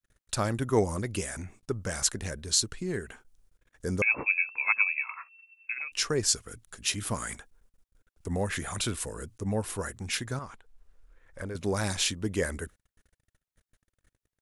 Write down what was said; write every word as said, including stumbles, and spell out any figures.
Time to go on again. The basket had disappeared, and the trace of it could she find. The more she hunted for it, the more frightened she got, and at last she began to